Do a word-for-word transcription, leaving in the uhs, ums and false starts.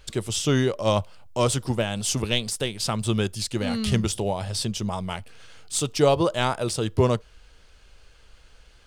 skal forsøge at også kunne være en suveræn stat, samtidig med, at de skal være mm. kæmpestore og have sindssygt meget magt. Så jobbet er altså i bund og